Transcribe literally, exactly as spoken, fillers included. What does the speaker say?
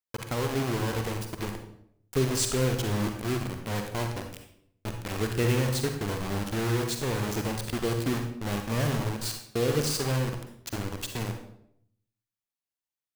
a cowardly war against the deeply disparaging group of bad content. A fabricating and circulating injurious stories against people who, like man, fail to surrender to understand.